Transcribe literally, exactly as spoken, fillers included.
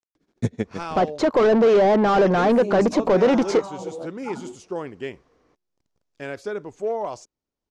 பச்சை குழந்தைய நாலு நாய்ங்க கடிச்சு கொதறிடுச்சு. And I've said it before, I'll